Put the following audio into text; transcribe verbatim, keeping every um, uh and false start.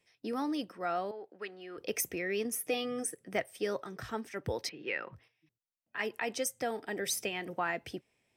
You only grow when you experience things that feel uncomfortable to you. I, I just don't understand why people